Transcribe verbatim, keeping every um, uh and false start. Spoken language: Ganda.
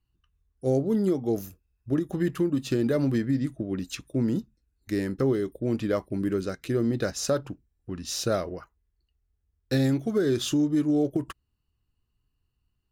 Obunnyogovu buli ku bitundu kyenda mu bibiri ku buli kikumi ng'empewo ekuntira ku mbiro za kilomita ssatu buli ssaawa. Enkuba esuubirwa okutu